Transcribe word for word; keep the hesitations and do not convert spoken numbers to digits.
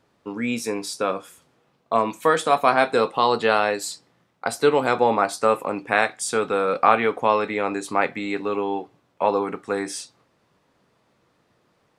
reason stuff. Um, first off, I have to apologize. I still don't have all my stuff unpacked, so the audio quality on this might be a little all over the place.